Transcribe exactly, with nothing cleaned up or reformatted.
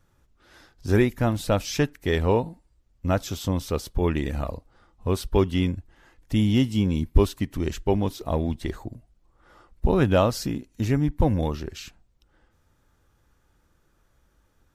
Zriekam sa všetkého, na čo som sa spoliehal. Hospodin, ty jediný poskytuješ pomoc a útechu. Povedal si, že mi pomôžeš.